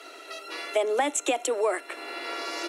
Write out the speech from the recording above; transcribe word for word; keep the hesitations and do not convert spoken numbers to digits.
Then let's get to work.